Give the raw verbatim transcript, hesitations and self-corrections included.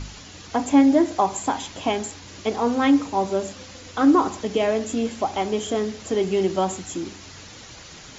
Attendance of such camps and online courses are not a guarantee for admission to the university.